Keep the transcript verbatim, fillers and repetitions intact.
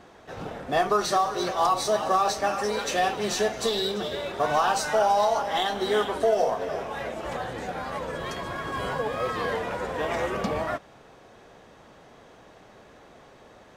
Members of the OFSAA Cross Country Championship team from last fall and the year before.